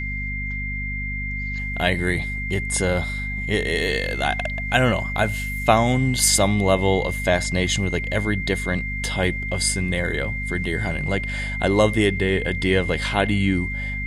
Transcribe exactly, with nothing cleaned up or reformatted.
I agree. It's uh, it, it, I, I don't know. I've found some level of fascination with like every different type of scenario for deer hunting. Like I love the idea, idea of like how do you